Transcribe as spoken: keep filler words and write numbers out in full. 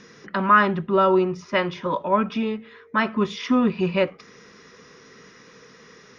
A mind-blowing sensual orgy, Mike was sure he had